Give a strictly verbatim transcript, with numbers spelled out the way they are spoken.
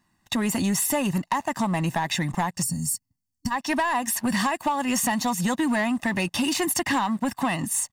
Factories that use safe and ethical manufacturing practices. Pack your bags with high-quality essentials you'll be wearing for vacations to come with Quince.